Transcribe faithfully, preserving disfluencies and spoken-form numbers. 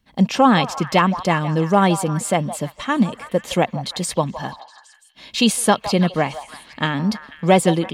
and tried to damp down the rising sense of panic that threatened to swamp her. She sucked in a breath and, resolutely